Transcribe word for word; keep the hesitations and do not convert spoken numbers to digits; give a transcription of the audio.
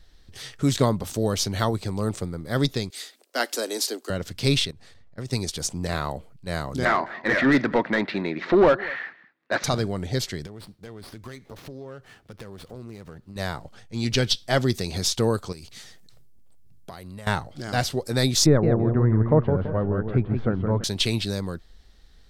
who's gone before us and how we can learn from them. Everything, back to that instant gratification, everything is just now, now, now. now. And yeah. if you read the book nineteen eighty-four, that's how they won the history. There was there was the great before, but there was only ever now. And you judge everything historically by now. now. That's what, and then you see that yeah, what we're doing in the culture. That's why we're taking certain books and changing them or